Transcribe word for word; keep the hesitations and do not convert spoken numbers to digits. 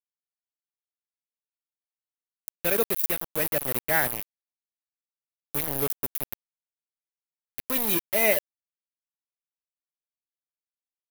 credo che siano quelli americani, quindi, quindi è